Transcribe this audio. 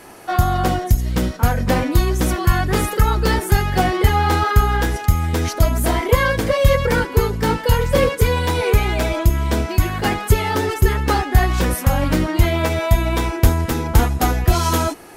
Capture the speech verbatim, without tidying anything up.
Организм надо строго закалять, чтоб зарядка и прогулка каждый день. И хотелось знать подальше свою лень. А пока